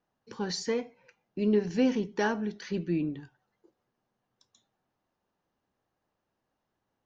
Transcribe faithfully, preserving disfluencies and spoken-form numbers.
procès une véritable tribune.